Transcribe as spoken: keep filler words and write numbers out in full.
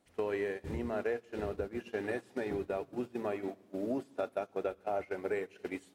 što je njima rečeno da više ne smeju da uzimaju u usta, tako da kažem, reč Hristu.